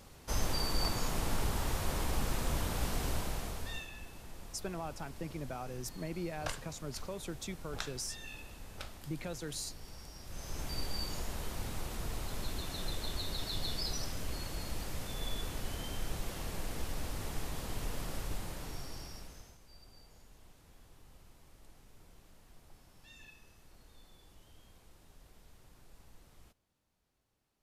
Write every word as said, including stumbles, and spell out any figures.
Spend a lot of time thinking about is maybe as the customer is closer to purchase, because there's